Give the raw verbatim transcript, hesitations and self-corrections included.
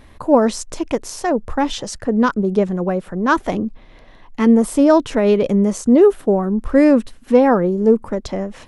Of course, tickets so precious could not be given away for nothing, and the seal trade in this new form proved very lucrative.